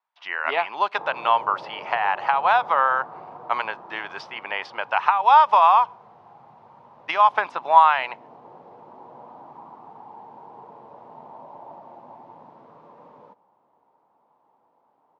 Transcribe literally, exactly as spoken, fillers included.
year. I yeah. mean, look at the numbers he had. However, I'm going to do the Stephen A. Smith. However, the offensive line